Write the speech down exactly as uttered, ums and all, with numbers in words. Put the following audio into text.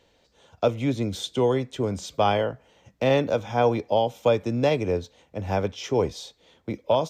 of using story to inspire, and of how we all fight the negatives and have a choice. We also